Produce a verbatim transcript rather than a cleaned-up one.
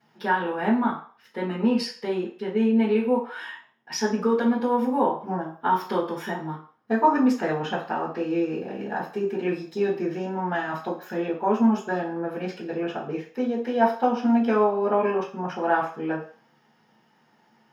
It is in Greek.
Κι άλλο αίμα, φταίμε εμείς, φταίει, δηλαδή είναι λίγο σαν την κότα με το αυγό ναι. αυτό το θέμα. Εγώ δεν πιστεύω σε αυτά, ότι αυτή τη λογική ότι δίνουμε αυτό που θέλει ο κόσμος δεν με βρίσκει τελείως αντίθετη, γιατί αυτός είναι και ο ρόλος του δημοσιογράφου, δηλαδή.